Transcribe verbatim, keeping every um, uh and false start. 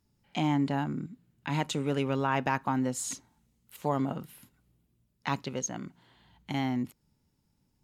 And um, I had to really rely back on this form of activism. And